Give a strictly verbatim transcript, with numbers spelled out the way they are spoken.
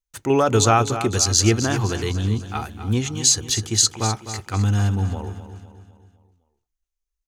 Vplula do zátoky bez zjevného vedení a něžně se přitiskla k kamennému molu.